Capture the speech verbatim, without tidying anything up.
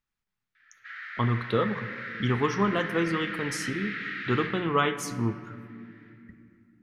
En octobre, il rejoint l'Advisory Council de l'Open Rights Group.